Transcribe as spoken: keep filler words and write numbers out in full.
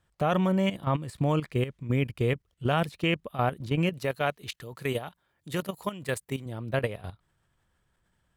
ᱛᱟᱨᱢᱟᱱᱮ ᱟᱢ ᱥᱢᱚᱞ ᱠᱮᱯ, ᱢᱤᱰ ᱠᱮᱯ, ᱞᱟᱨᱡ ᱠᱮᱯ ᱟᱨ ᱡᱮᱜᱮᱫ ᱡᱟᱠᱟᱛ ᱥᱴᱚᱠ ᱨᱮᱭᱟᱜ ᱡᱚᱛᱚ ᱠᱷᱚᱱ ᱡᱟᱹᱥᱛᱤ ᱧᱟᱢ ᱫᱟᱲᱮᱭᱟᱜᱼᱟ ᱾